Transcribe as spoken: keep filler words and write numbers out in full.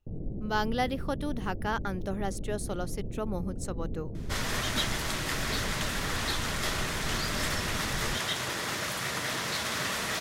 বাংলাদেশতো ঢাকা আন্তঃৰাষ্ট্ৰীয় চলচ্চিত্ৰ মহোৎসৱতো